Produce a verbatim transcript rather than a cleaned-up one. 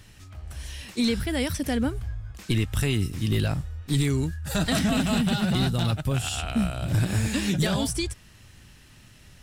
Il est prêt d'ailleurs cet album ? Il est prêt, il est là. Il est où ? Il est dans ma poche. Il y a onze titres ?